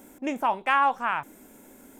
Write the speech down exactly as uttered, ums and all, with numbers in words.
หนึ่งสองเก้าค่ะ